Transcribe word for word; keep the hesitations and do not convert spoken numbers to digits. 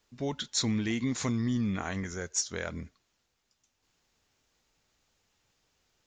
U-Boot zum Legen von Minen eingesetzt werden.